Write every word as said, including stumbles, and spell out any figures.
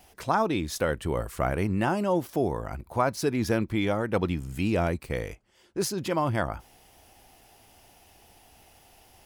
Cloudy start to our Friday, nine oh four on Quad Cities N P R W V I K. This is Jim O'Hara.